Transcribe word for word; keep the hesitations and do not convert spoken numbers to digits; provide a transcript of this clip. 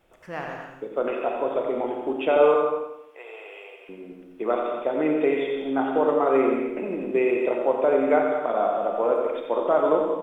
Claro. Que son estas cosas que hemos escuchado, eh, que básicamente es una forma de, de transportar el gas para, para poder exportarlo.